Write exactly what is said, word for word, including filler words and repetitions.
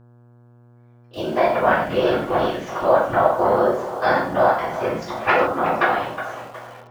In that one game, we scored no goals, earned no assists, scored no points.